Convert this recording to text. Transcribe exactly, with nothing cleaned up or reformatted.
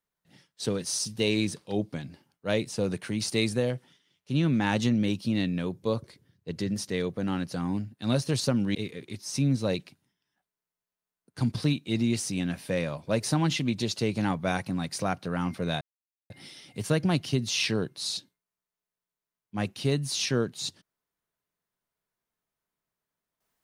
so it stays open, right? So the crease stays there. Can you imagine making a notebook that didn't stay open on its own? Unless there's some, re- it seems like complete idiocy and a fail. Like someone should be just taken out back and like slapped around for that. It's like my kids' shirts. My kids' shirts